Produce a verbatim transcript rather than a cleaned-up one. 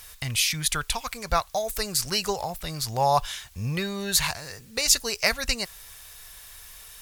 and Schuster, talking about all things legal, all things law, news, basically everything